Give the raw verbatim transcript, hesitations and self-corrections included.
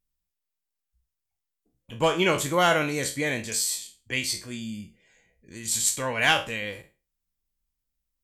But, you know, to go out on E S P N and just basically just throw it out there,